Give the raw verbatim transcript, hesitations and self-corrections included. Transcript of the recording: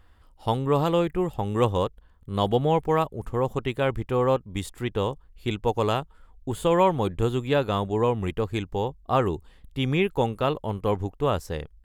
সংগ্ৰহালয়টোৰ সংগ্ৰহত নৱমৰ পৰা ওঠৰ শতিকাৰ ভিতৰত বিস্তৃত শিল্পকলা, ওচৰৰ মধ্যযুগীয় গাওঁবোৰৰ মৃৎশিল্প আৰু তিমিৰ কংকাল অন্তৰ্ভুক্ত আছে।